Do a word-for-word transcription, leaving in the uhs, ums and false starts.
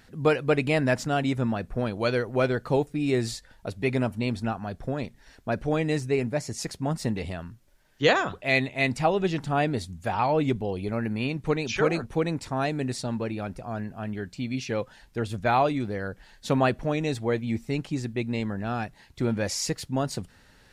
But but again, that's not even my point. Whether whether Kofi is a big enough name is not my point. My point is they invested six months into him. Yeah, and and television time is valuable. You know what I mean? Putting sure. putting putting time into somebody on on on your T V show, there's value there. So my point is, whether you think he's a big name or not, to invest six months of